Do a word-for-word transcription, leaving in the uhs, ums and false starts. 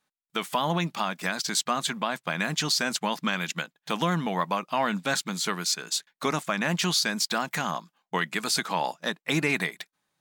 The following podcast is sponsored by Financial Sense Wealth Management. To learn more about our investment services, go to financial sense dot com or give us a call at eight eight eight,